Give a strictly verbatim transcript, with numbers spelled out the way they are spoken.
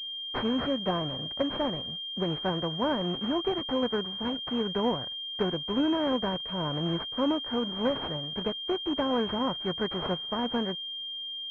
Choose your diamond and setting. When you found the one, you'll get it delivered right to your door. Go to Blue Nile dot com and use promo code LISTEN to get fifty dollars off your purchase of five hundred dollars.